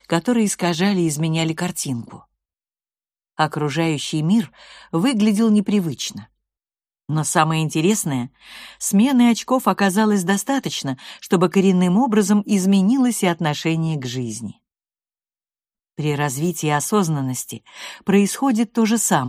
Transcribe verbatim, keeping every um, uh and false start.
которые искажали и изменяли картинку. Окружающий мир выглядел непривычно. Но самое интересное, смены очков оказалось достаточно, чтобы коренным образом изменилось и отношение к жизни. При развитии осознанности происходит то же самое.